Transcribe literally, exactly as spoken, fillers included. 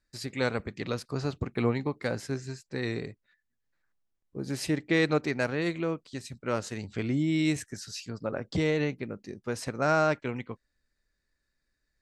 ese ciclo de repetir las cosas, porque lo único que hace es este, pues decir que no tiene arreglo, que ella siempre va a ser infeliz, que sus hijos no la quieren, que no tiene- puede hacer nada, que lo único